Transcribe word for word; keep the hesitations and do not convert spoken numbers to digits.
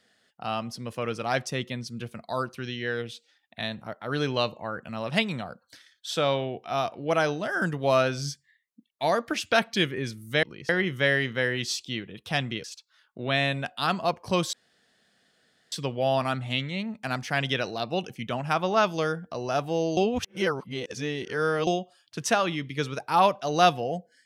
um, some of the photos that I've taken, some different art through the years. And I, I really love art and I love hanging art. So uh, what I learned was our perspective is very, very, very, very skewed. It can be. When I'm up close to the wall and I'm hanging and I'm trying to get it leveled, if you don't have a leveler, a level to tell you, because without a level,